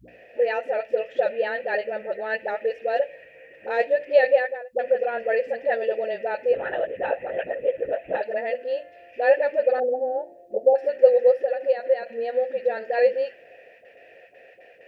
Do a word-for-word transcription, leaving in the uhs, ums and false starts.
यहाँ सड़क सुरक्षा अभियान कार्यक्रम भगवान टाकिज पर आयोजित किया गया। कार्यक्रम के दौरान बड़ी संख्या में लोगों ने भारतीय मानवाधिकार संगठन के शपथ ग्रहण की। कार्यक्रम के दौरान उपस्थित लोगों को सड़क यातायात नियमों की जानकारी दी।